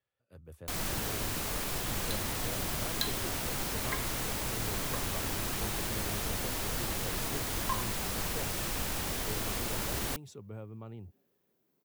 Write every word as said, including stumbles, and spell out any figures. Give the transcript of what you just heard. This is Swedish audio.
befästa. Så behöver man inte